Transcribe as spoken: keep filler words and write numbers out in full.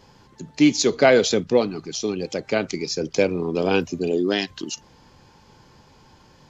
Tizio, Caio, Sempronio, che sono gli attaccanti che si alternano davanti nella Juventus,